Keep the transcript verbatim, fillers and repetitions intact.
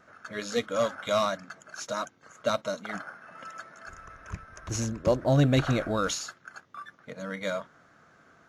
You're Zick. Oh God! Stop! Stop that! You're. This is only making it worse. Okay, there we go.